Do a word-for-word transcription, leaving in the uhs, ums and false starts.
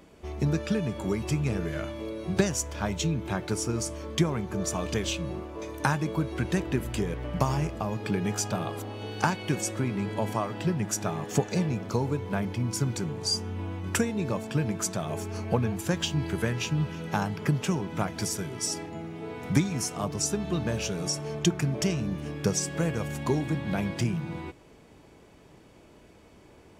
In the clinic waiting area, best hygiene practices during consultation, adequate protective care by our clinic staff, active screening of our clinic staff for any COVID nineteen symptoms, training of clinic staff on infection prevention and control practices. These are the simple measures to contain the spread of COVID nineteen.